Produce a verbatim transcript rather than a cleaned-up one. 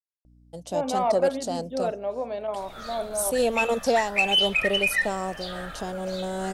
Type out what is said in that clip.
cioè No, no, proprio di cento per cento. giorno, come no? No, no. Sì, ma non ti vengono a rompere le scatole, cioè non,